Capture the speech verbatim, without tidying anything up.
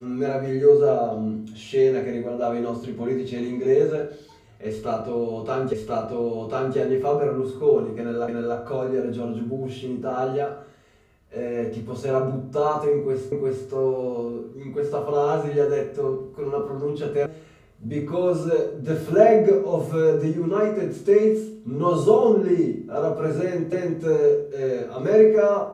meravigliosa scena che riguardava i nostri politici e l'inglese è stato tanti, è stato tanti anni fa Berlusconi che nell'accogliere George Bush in Italia eh, tipo si era buttato in, questo, in, questo, in questa frase, gli ha detto con una pronuncia terribile: because the flag of the United States not only represent uh, America